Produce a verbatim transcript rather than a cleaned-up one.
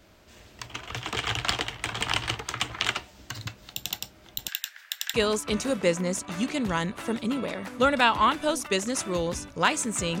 Skills into a business you can run from anywhere. Learn about OnPost business rules, licensing,